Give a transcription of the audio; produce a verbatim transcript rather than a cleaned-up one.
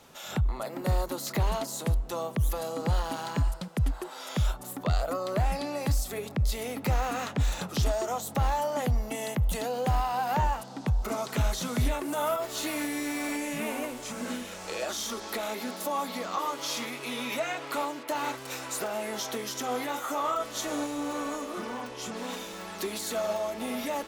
Мене до сказу довела, в паралельній світіка вже розпалені тіла. Прокажу я вночі, я шукаю твої очі і є контакт. Знаєш ти, що я хочу, ти сьогодні є